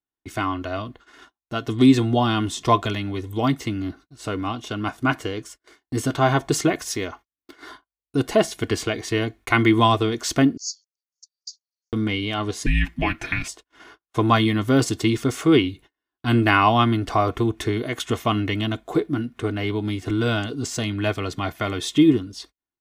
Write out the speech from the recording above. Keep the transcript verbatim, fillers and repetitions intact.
found out that the reason why I'm struggling with writing so much and mathematics is that I have dyslexia. The test for dyslexia can be rather expensive. For me, I received my test from my university for free, and now I'm entitled to extra funding and equipment to enable me to learn at the same level as my fellow students.